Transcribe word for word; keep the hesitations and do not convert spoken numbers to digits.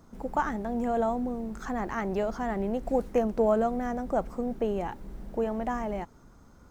กูก็อ่านตั้งเยอะแล้วมึงขนาดอ่านเยอะขนาดนี้นี่กูเตรียมตัวเรื่องหน้าตั้งเกือบครึ่งปีอะกูยังไม่ได้เลยอะ